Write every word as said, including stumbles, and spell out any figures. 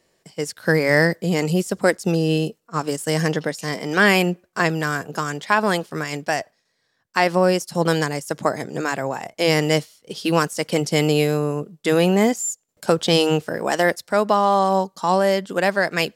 his career, and he supports me obviously one hundred percent in mine. I'm not gone traveling for mine, but I've always told him that I support him no matter what. And if he wants to continue doing this, coaching for whether it's pro ball, college, whatever it might